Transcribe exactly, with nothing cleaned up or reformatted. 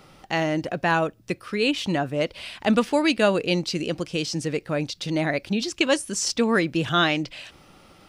and about the creation of it. And before we go into the implications of it going to generic, can you just give us the story behind